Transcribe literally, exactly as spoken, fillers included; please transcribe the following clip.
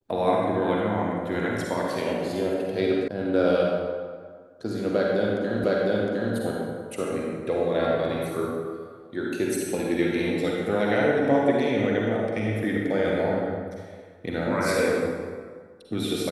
a lot of people are like, "Oh, I'm doing Xbox," you know, because you have to pay to and, uh, because, you know, back then, back then, parents weren't certainly doling out money for your kids to play video games, like, they're like, "I already bought the game, like, I'm not paying for you to play along," you know, and so it was just